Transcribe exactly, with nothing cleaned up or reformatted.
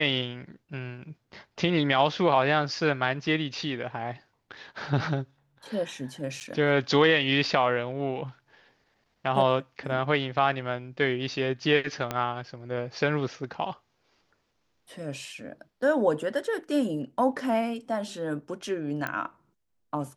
影，嗯，听你描述好像是蛮接地气的，还，确实确实。就是着眼于小人物，然对。后可能会引发你们对于一些阶层啊什么的深入思考。确实，对，我觉得这个电影 OK，但是不至于拿奥斯